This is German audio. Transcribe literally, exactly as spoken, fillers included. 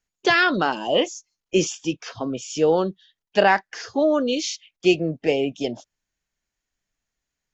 Damals ist die Kommission drakonisch gegen Belgien